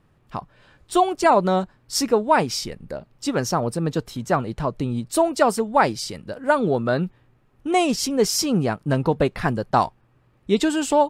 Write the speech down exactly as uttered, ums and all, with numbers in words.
好，宗教呢是一个外显的，基本上我这边就提这样的一套定义，宗教是外显的，让我们内心的信仰能够被看得到。也就是说，